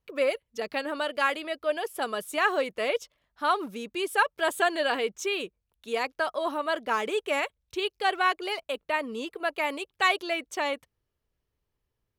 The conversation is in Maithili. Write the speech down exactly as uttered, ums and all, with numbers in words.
प्रत्येक बेर जखन हमर गाड़ीमे कोनो समस्या होइत अछि, हम वीपीसँ प्रसन्न रहैत छी किएक तँ ओ हमर गाड़ीकेँ ठीक करबाक लेल एकटा नीक मैकेनिक ताकि लैत छथि।